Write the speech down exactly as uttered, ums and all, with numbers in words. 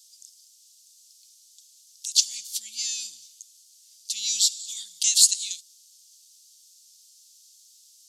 That's right, for you to use our gifts that you have